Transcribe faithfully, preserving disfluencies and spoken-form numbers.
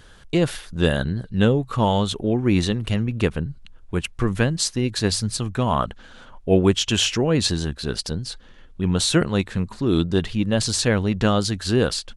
If, then, no cause or reason can be given which prevents the existence of God, or which destroys his existence, we must certainly conclude that he necessarily does exist.